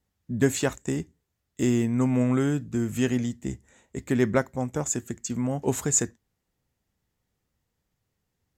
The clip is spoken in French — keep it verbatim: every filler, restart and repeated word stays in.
de fierté et, nommons-le, de virilité. Et que les Black Panthers, effectivement, offraient cette